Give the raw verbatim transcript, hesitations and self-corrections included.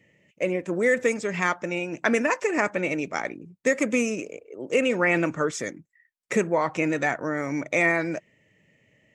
and you're, the weird things are happening. I mean, that could happen to anybody. There could be any random person could walk into that room. And